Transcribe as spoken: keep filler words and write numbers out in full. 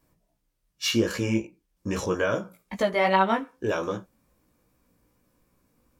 שהיא הכי נכונה. אתה יודע למה? למה?